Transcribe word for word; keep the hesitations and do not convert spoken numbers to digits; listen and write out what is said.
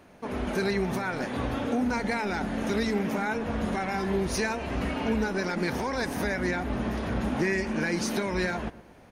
Triunfal, una gala triunfal para anunciar una de las mejores ferias de la historia